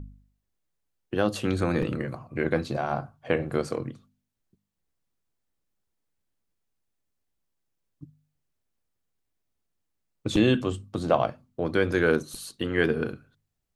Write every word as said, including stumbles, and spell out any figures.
比较轻松一点的音乐嘛，我觉得跟其他黑人歌手比。我其实不不知道哎，我对这个音乐的